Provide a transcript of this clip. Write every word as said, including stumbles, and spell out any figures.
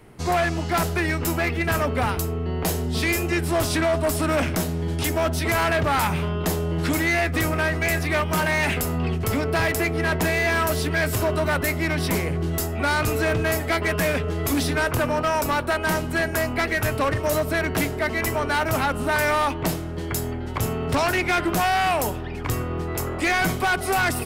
こへ向かって行くべきなのか、真実を知ろうとする気持ちがあればクリエイティブなイメージが生まれ、具体的な提案を示すことができるし、何千年かけて失ったものをまた何千年かけて取り戻せるきっかけにもなるはずだよ。とにかくもう原発は必